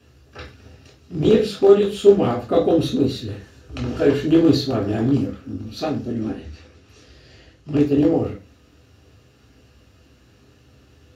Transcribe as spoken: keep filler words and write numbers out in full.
Мир сходит с ума. В каком смысле? Ну, конечно, не мы с вами, а мир. Ну, сами понимаете. Мы это не можем.